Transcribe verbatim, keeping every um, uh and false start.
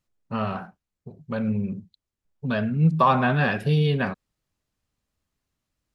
อ่ามันเหมือนตอนนั้นอ่ะที่หนัง